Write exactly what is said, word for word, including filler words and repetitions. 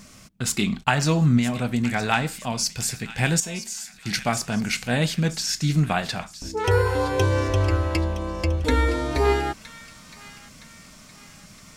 Es ging also mehr oder weniger live aus Pacific Palisades. Viel Spaß beim Gespräch mit Steven Walter.